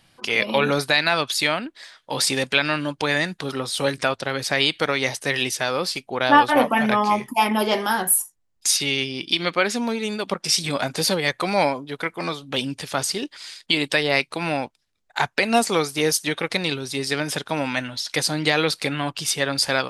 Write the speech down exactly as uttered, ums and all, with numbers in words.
que o Ok. los da en adopción o si de plano no pueden, pues los suelta otra vez ahí, pero ya esterilizados y curados, Claro, ¿no? para Para no que que no hayan más. sí, y me parece muy lindo porque sí, yo antes había como, yo creo que unos veinte fácil y ahorita ya hay como apenas los diez, yo creo que ni los diez deben ser como menos, que son ya los que no quisieron ser